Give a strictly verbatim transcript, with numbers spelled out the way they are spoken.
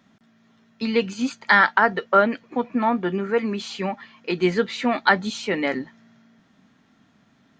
Il existe un add-on contenant de nouvelles missions et des options additionnelles.